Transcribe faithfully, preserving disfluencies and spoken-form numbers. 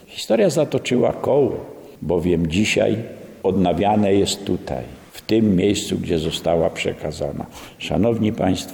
Historia zatoczyła koło, bowiem dzisiaj odnawiane jest tutaj, w tym miejscu, gdzie została przekazana. Szanowni Państwo,